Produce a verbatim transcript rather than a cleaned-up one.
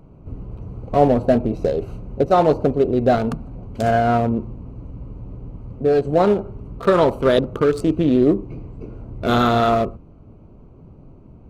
almost empty safe. It's almost completely done. Um, there's one kernel thread per C P U. Uh,